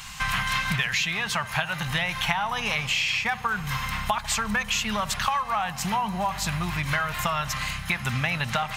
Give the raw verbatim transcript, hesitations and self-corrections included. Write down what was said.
There she is, our pet of the day, Callie, a shepherd boxer mix. She loves car rides, long walks, and movie marathons. Give the Maine Adoption